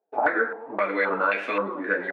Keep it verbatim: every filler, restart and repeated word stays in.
Tiger, by the way, on an iPhone, you use that in your